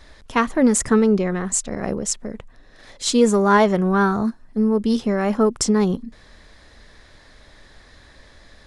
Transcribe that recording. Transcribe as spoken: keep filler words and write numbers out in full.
"Catherine is coming, dear master," I whispered. "She is alive and well, and will be here, I hope, tonight."